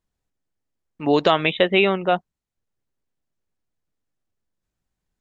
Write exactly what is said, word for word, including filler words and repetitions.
वो तो हमेशा से ही है उनका।